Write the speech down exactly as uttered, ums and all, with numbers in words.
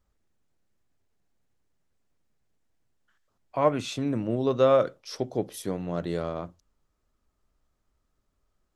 Abi şimdi Muğla'da çok opsiyon var ya.